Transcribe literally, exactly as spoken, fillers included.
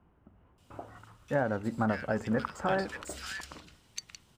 Ja, da sieht man das alte Netzteil.